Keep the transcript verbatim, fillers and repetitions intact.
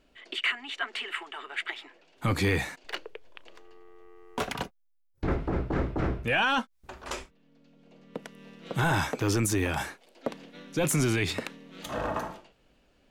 Ich kann nicht am Telefon darüber sprechen. Okay. Ja? Ah, da sind Sie ja. Setzen Sie sich.